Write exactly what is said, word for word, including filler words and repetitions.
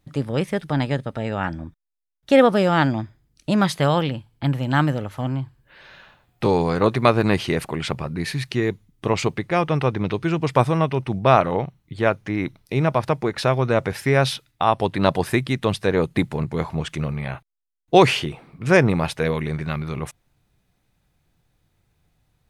τη βοήθεια του Παναγιώτη Παπαϊωάννου. Κύριε Παπαϊωάννου, είμαστε όλοι εν δυνάμει δολοφόνοι? Το ερώτημα δεν έχει εύκολες απαντήσεις και προσωπικά όταν το αντιμετωπίζω προσπαθώ να το τουμπάρω, γιατί είναι από αυτά που εξάγονται απευθείας από την αποθήκη των στερεοτύπων που έχουμε ως κοινωνία. Όχι, δεν είμαστε όλοι εν δυνάμει δολοφόνοι.